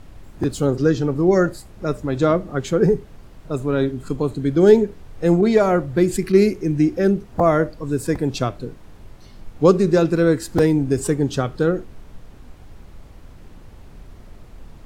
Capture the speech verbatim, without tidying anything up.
the translation of the words. That's my job, actually. That's what I'm supposed to be doing. And we are basically in the end part of the second chapter. What did the Alter Rebbe explain in the second chapter?